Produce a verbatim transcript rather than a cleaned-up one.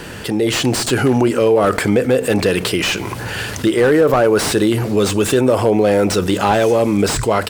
to nations to whom we owe our commitment and dedication. The area of Iowa City was within the homelands of the Iowa, Meskwaki,